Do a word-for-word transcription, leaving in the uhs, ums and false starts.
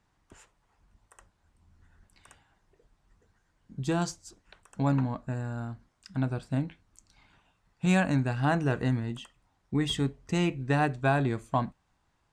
Just one more uh, another thing. Here in the handler image, we should take that value from